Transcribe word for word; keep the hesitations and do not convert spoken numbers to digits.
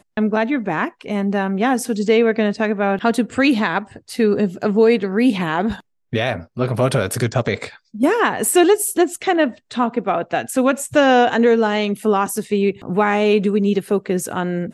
I'm glad you're back. And um, yeah, so today we're going to talk about how to prehab to av- avoid rehab. Yeah, looking forward to it. It's a good topic. Yeah. So let's let's kind of talk about that. So what's the underlying philosophy? Why do we need to focus on